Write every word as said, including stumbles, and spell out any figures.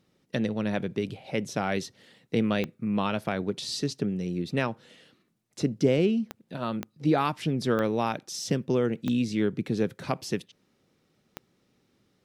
and they want to have a big head size, they might modify which system they use. Now, today, um, the options are a lot simpler and easier because of cups have